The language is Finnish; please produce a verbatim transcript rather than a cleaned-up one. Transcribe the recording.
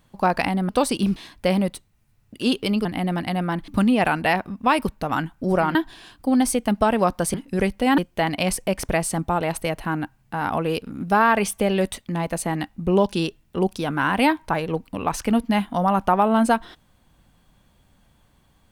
koko ajan enemmän tosi tehnyt I, niin kuin enemmän enemmän ponierande vaikuttavan uran, kunnes sitten pari vuotta sitten yrittäjän sitten Expressen paljasti, että hän ää, oli vääristellyt näitä sen blogilukijamääriä tai lu, laskenut ne omalla tavallansa.